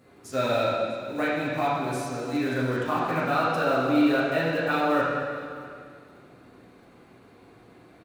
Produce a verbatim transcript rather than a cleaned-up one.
Uh, right-wing populist uh, leaders that we're talking about. Uh, we uh, end our